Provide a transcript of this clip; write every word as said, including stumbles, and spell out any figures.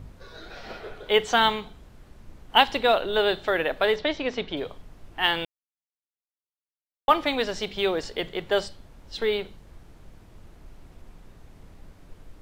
It's um, I have to go a little bit further there, but it's basically a C P U. And one thing with a C P U is it, it does three